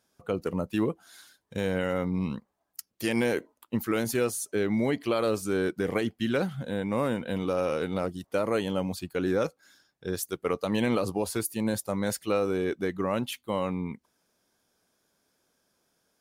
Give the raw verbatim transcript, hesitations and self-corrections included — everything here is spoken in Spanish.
alternativo. Eh, tiene influencias eh, muy claras de, de Ray Pila, eh, ¿no? En, en, la, en la guitarra y en la musicalidad, este, pero también en las voces tiene esta mezcla de, de grunge con